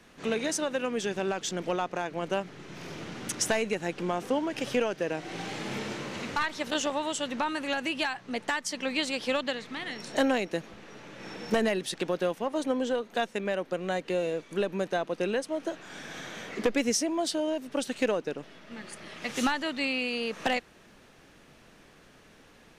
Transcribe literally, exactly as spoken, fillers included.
Εκλογές, αλλά δεν νομίζω ότι θα αλλάξουν πολλά πράγματα. Στα ίδια θα κοιμαθούμε και χειρότερα. Υπάρχει αυτός ο φόβος ότι πάμε δηλαδή για, μετά τις εκλογές για χειρότερες μέρες? Εννοείται. Δεν έλειψε και ποτέ ο φόβος. Νομίζω κάθε μέρα που περνάει και βλέπουμε τα αποτελέσματα, η πεποίθησή μας οδεύει προς το χειρότερο. Μάλιστα. Εκτιμάτε ότι πρέπει